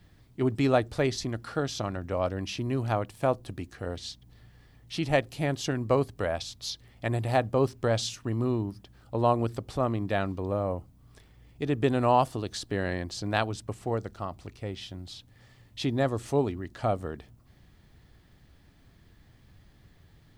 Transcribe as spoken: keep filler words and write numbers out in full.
It would be like placing a curse on her daughter, and she knew how it felt to be cursed. She'd had cancer in both breasts and had had both breasts removed, along with the plumbing down below. It had been an awful experience, and that was before the complications. She'd never fully recovered.